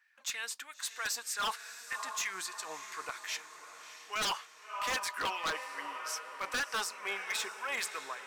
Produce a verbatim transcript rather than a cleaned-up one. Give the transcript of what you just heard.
a chance to express itself and to choose its own production. Well, kids grow like weeds, but that doesn't mean we should raise them like